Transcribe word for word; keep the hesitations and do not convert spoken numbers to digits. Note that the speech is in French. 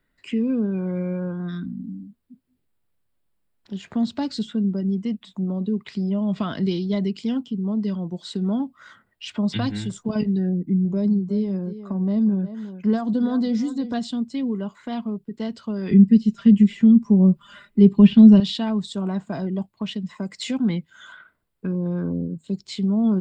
Que euh, je pense pas que ce soit une bonne idée de demander aux clients. Enfin, les- il y a des clients qui demandent des remboursements. Je pense pas que ce Mhm. soit une, une bonne idée euh, quand même. Je leur demandais juste de patienter ou leur faire euh, peut-être euh, une petite réduction pour euh, les prochains achats ou sur la fa- leur prochaine facture. Mais euh, effectivement,